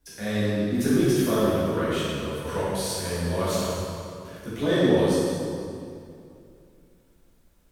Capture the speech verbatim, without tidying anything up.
and it's a mixed farming operation of crops and livestock. The plan was